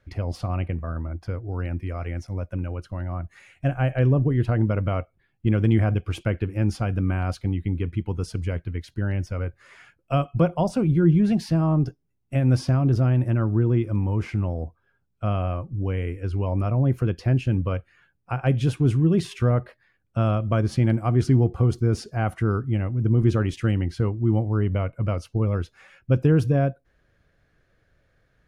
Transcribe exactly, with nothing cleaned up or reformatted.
detailed sonic environment to orient the audience and let them know what's going on. And I, I love what you're talking about, about, you know, then you had the perspective inside the mask and you can give people the subjective experience of it. Uh, but also you're using sound and the sound design in a really emotional uh, way as well, not only for the tension, but I, I just was really struck uh, by the scene. And obviously we'll post this after, you know, the movie's already streaming, so we won't worry about, about spoilers, but there's that